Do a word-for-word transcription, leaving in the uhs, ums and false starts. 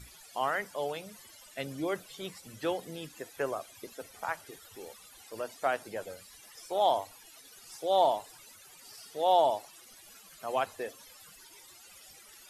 aren't Oing, and your cheeks don't need to fill up. It's a practice tool. So let's try it together. Slaw, slaw, slaw. Now watch this.